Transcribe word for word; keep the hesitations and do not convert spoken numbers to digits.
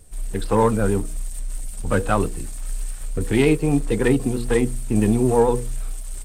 extraordinary vitality. We're creating a great new state in the new world